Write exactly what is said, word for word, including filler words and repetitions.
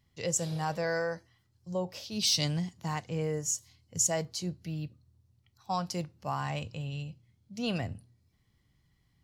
is another location that is said to be haunted by a demon.